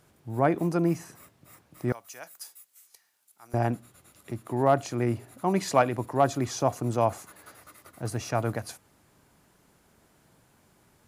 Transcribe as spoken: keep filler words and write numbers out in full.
right underneath the object, and then it gradually, only slightly, but gradually softens off as the shadow gets.